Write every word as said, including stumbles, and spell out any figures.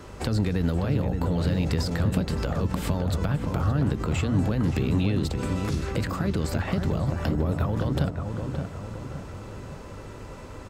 Doesn't get in the way or cause any discomfort. The hook folds back behind the cushion when being used. It cradles the head well and won't hold on to